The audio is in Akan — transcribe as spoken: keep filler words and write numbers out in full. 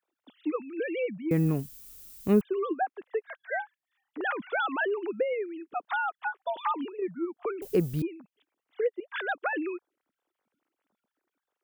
no nso bɛtete kakra na mframa no mu bɛyɛ papaapa ɔha mu ne duku no ebien fiti anapa no